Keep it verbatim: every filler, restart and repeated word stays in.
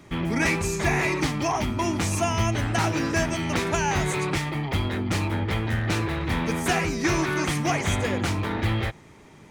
But each day the world moves on and now we live in the past. But say youth is wasted.